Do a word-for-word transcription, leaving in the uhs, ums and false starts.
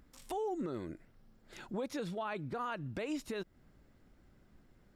full moon, which is why God based his